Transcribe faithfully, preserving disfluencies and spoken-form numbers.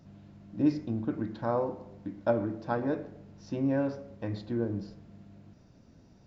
These include retired uh, retired seniors and students.